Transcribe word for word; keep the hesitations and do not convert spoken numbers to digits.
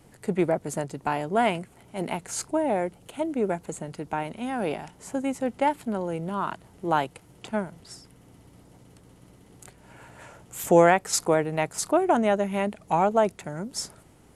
could be represented by a length, and x squared can be represented by an area. So these are definitely not like terms. four x squared and x squared, on the other hand, are like terms.